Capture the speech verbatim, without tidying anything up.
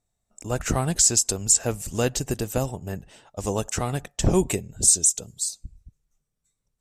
Electronic systems have led to the development of electronic token systems.